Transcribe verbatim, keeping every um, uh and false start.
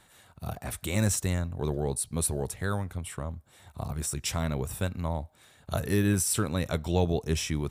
Uh, Afghanistan, where the world's most of the world's heroin comes from. Uh, obviously, China with fentanyl. Uh, it is certainly a global issue with